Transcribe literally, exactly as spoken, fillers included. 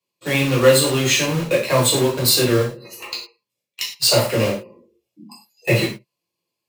the resolution that council will consider this afternoon. Thank you.